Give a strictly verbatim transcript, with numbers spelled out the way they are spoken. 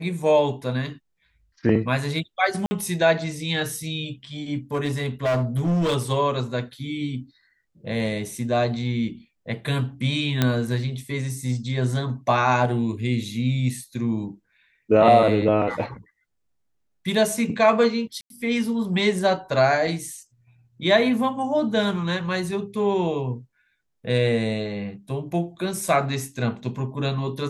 e volta, né? Sim. Mas a gente faz muito cidadezinha assim, que, por exemplo, a duas horas daqui, é, cidade é Campinas, a gente fez esses dias Amparo, Registro, Da hora, da hora. Piracicaba a gente fez uns meses atrás, e aí vamos rodando, né? Mas eu tô, é, tô um pouco cansado desse trampo, tô procurando outras